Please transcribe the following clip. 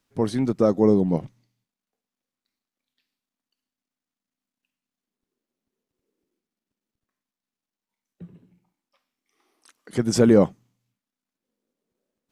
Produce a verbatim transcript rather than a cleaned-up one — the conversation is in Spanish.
por ciento está de acuerdo con vos. ¿Qué te salió?